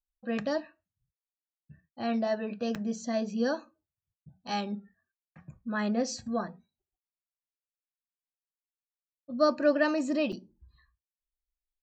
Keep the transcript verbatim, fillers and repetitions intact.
operator, and I will take this size here and minus one. Our program is ready.